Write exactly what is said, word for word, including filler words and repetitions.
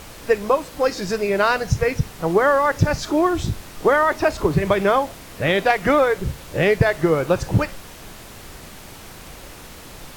than most places in the United States. And where are our test scores? Where are our test scores? Anybody know? They ain't that good. They ain't that good. Let's quit